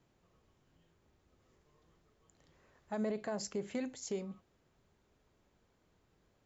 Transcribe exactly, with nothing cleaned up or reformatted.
американский фильм семь